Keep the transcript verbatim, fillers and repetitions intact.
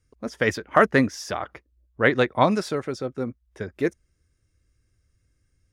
let's face it, hard things suck, right? Like on the surface of them, to get